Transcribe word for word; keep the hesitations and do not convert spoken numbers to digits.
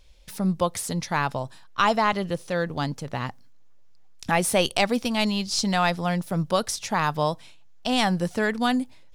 from books and travel. I've added a third one to that. I say everything I needed to know I've learned from books, travel, and the third one,